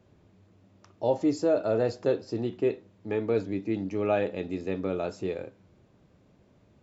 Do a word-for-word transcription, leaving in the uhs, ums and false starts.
officer arrested syndicate members between July and December last year